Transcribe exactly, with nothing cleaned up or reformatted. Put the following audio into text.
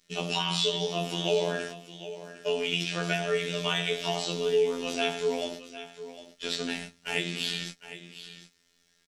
Apostle of the Lord. Oh, we need to remember even the mighty apostle of the Lord was after all, was after all, just a man. I